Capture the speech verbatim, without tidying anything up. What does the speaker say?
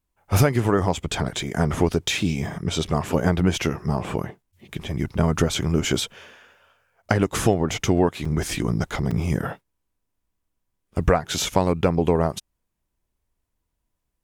Thank you for your hospitality, and for the tea, Missus Malfoy, and Mister Malfoy," he continued, now addressing Lucius. "I look forward to working with you in the coming year." Abraxas followed Dumbledore out.